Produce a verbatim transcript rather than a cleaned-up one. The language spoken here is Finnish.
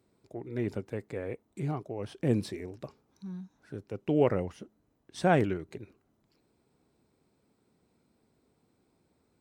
kun niitä tekee ihan kuin olisi ensi-ilta. Hmm. Sitten tuoreus säilyykin.